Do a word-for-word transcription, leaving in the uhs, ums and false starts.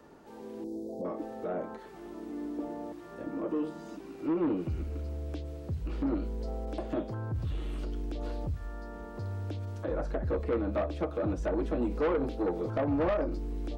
But like the models, mm. Hey, that's crack cocaine and dark chocolate on the side. Which one you going for? Come on.